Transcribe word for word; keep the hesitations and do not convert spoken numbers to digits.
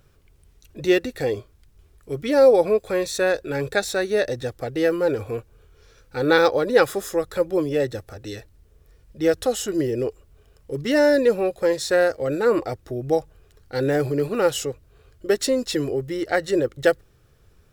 Deɛ di kan, obiara wɔ ho kwan sɛ nankasa yɛ agyapadeɛ ma ne ho, anaa ɔne afoforɔ ka bom yɛ agyapadeɛ. Deɛ ɛtɔ so mmienu, obiara ne ho kwan sɛ ɔnam apoobɔ anaa hunahuna so bɛkyinkyim obi agye ne gyap